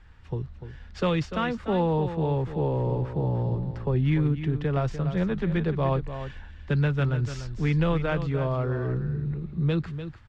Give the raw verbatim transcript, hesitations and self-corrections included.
So it's time for for for for for you to tell us something a little bit about the Netherlands. We know that you are milk